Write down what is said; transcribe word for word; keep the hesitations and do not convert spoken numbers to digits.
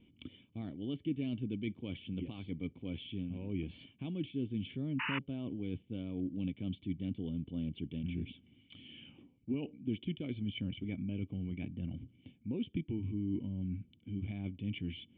All right, well, let's get down to the big question, the yes. pocketbook question. Oh, yes. How much does insurance help out with uh, when it comes to dental implants or dentures? Mm-hmm. Well, there's two types of insurance. We got medical and we got dental. Most people who um, who have dentures